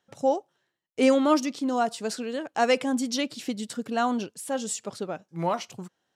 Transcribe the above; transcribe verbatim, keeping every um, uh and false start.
pro et on mange du quinoa, tu vois ce que je veux dire ? Avec un D J qui fait du truc lounge, ça je supporte pas. Moi je trouve